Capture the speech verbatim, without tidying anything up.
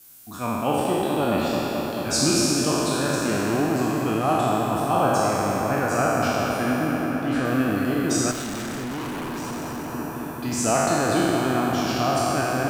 Programm aufgibt oder nicht. Es müssten jedoch zuerst Dialoge sowie Beratungen auf Arbeitsebene beider Seiten stattfinden, die für einen ergebnisreichen Dies sagte der südkoreanische Staatspräsident